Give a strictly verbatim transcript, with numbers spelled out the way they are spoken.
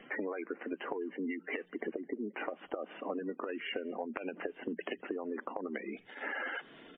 Labour for the Tories and UKIP because they didn't trust us on immigration, on benefits, and particularly on the economy.